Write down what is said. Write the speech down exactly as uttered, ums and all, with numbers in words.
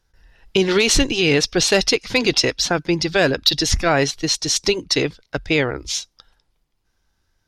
In recent years, prosthetic fingertips have been developed to disguise this distinctive appearance.